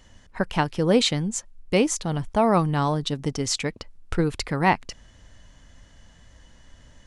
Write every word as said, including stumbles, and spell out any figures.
Her calculations, based on a thorough knowledge of the district, proved correct.